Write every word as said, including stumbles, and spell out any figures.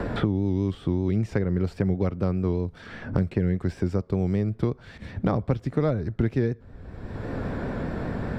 Su, su Instagram lo stiamo guardando anche noi in questo esatto momento. No, particolare perché